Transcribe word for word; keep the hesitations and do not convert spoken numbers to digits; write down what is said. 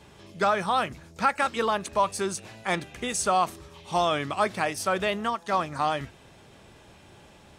Go home. Pack up your lunch boxes and piss off home. Okay, so they're not going home.